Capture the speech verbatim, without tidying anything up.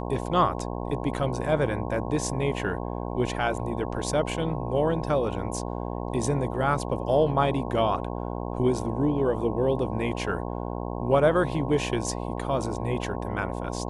If not, it becomes evident that this nature, which has neither perception nor intelligence, is in the grasp of Almighty God, who is the ruler of the world of nature. Whatever he wishes, he causes nature to manifest.